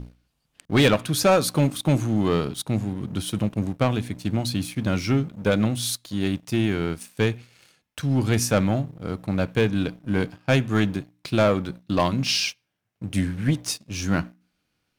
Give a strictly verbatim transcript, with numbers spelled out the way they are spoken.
Oui, alors tout ça, ce qu'on, ce qu'on vous, euh, ce qu'on vous, de ce dont on vous parle, effectivement, c'est issu d'un jeu d'annonce qui a été euh, fait tout récemment, euh, qu'on appelle le Hybrid Cloud Launch du huit juin.